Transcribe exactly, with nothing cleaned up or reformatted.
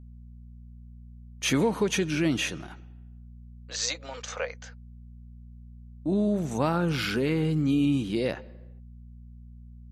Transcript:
Чего хочет женщина? Зигмунд Фрейд. Уважение.